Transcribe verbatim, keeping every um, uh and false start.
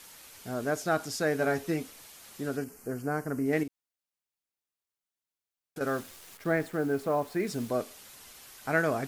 Uh, that's not to say that I think, you know, that there's not going to be any that are transferring this off season, but I don't know. I